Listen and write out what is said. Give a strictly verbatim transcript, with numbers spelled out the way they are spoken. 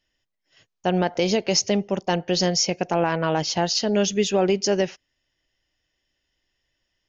Tanmateix, aquesta important presència catalana a la xarxa no es visualitza de forma